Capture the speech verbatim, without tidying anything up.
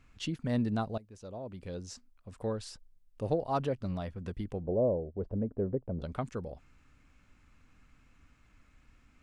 Chief Man did not like this at all because, of course, the whole object in life of the people below was to make their victims uncomfortable.